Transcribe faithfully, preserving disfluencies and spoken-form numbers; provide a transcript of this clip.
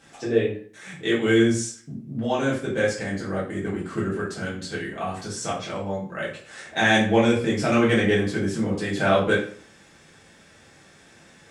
Indeed. It was one of the best games of rugby that we could have returned to after such a long break. And one of the things, I know we're going to get into this in more detail, but